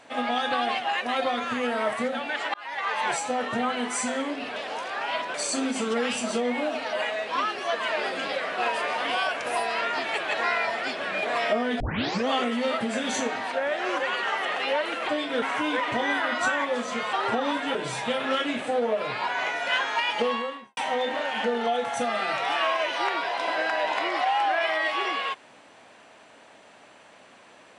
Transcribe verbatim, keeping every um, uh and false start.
The Maybach, Maybach Beer after. We'll start pouring it soon, as soon as the race is over. Alright, Ronnie, your position. Finger, feet, pulling your toes, pulling yours. Get ready for the race over your lifetime.